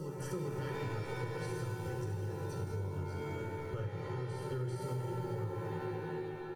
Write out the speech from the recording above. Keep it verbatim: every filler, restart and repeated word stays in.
still the fact that there's some things that get to laws, but there's, there's so many more